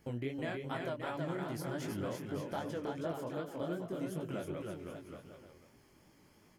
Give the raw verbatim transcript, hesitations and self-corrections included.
हुंडिंड्याक आतां ब्राह्मण दिसनाशिल्लो, ताचे बदला फकत अनंत दिसूंक लागलो.